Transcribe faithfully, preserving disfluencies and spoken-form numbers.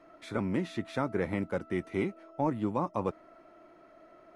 श्रम में शिक्षा ग्रहण करते थे और युवा अवस्था